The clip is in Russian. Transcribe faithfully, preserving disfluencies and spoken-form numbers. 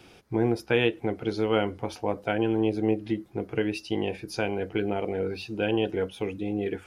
Мы настоятельно призываем посла Танина незамедлительно провести неофициальное пленарное заседание для обсуждения реформ.